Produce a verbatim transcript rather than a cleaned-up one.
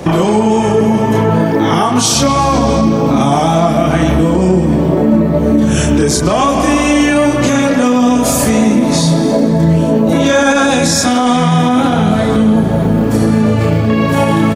No, I'm sure I know there's nothing you cannot fix. Yes, I